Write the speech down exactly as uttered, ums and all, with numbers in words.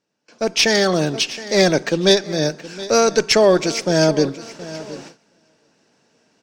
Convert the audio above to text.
a challenge, and a commitment. Uh, the charges found in